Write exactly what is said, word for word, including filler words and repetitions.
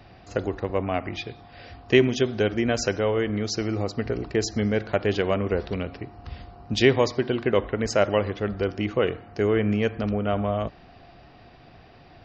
ગોઠવવામાં આવી છે. તે મુજબ દર્દીના સગાઓએ ન્યૂ સિવિલ હોસ્પિટલ કે સ્મીમેર ખાતે જવાનું રહેતું નથી. જે હોસ્પિટલ કે ડોક્ટરની સારવાર હેઠળ દર્દી હોય તેઓએ નિયત નમૂનામાં